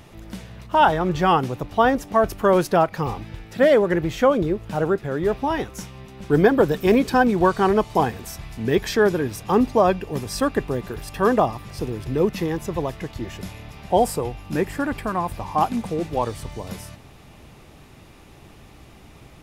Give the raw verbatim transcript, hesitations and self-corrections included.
Hi, I'm John with Appliance Parts Pros dot com. Today we're going to be showing you how to repair your appliance. Remember that anytime you work on an appliance, make sure that it is unplugged or the circuit breaker is turned off so there is no chance of electrocution. Also, make sure to turn off the hot and cold water supplies.